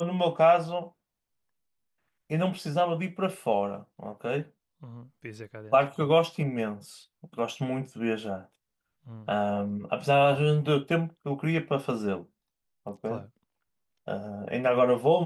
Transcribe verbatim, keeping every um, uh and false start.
no meu caso, eu não precisava de ir para fora, ok? Uhum. Claro que eu gosto imenso, gosto muito de viajar. Uhum. Um, apesar às vezes do tempo que eu queria para fazê-lo, ok? Claro. Uh, ainda agora vou,